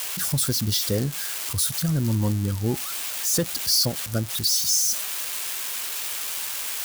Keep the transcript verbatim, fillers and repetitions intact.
Françoise Bechtel pour soutenir l'amendement numéro sept cent vingt-six.